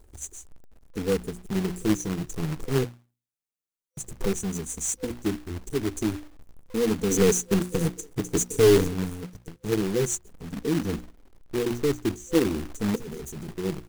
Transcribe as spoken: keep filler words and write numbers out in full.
The work of communication between players to persons of suspected integrity or the business, in fact, which was carried on at the very list of the agent, were entrusted solely to members of the order.